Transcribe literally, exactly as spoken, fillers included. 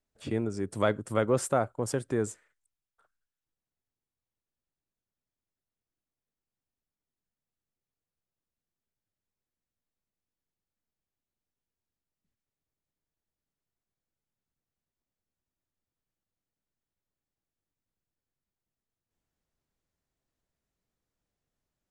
Finos, e tu vai, tu vai gostar, com certeza.